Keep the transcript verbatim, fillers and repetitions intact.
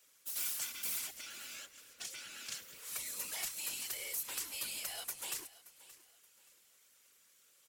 You make me this, bring me up, bring